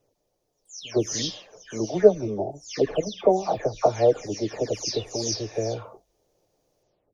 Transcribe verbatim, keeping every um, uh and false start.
De plus, le gouvernement mettra du temps à faire paraître les décrets d'application nécessaires.